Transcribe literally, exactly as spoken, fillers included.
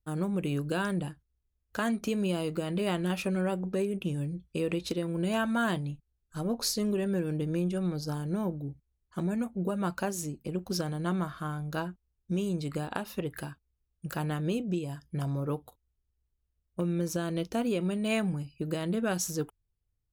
n'omuri Uganda kandi tiimu ya Uganda eya National Rugby Union eyorekire ngu n'ey'amaani ahabw'okusingura emirundi mingi omu muzaano ogu hamwe n'okugwa amakazi erikuzaana n'amahanga mingi ga Africa nka Namibia na Morocco. Omu mizaano etari emwe n'emwe Uganda ebaasize